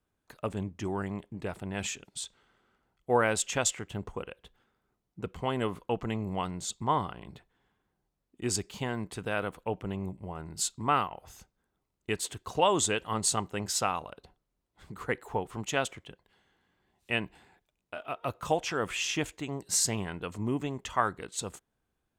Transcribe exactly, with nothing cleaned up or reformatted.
of enduring definitions. Or as Chesterton put it, the point of opening one's mind is akin to that of opening one's mouth. It's to close it on something solid. Great quote from Chesterton. And a, a culture of shifting sand, of moving targets, of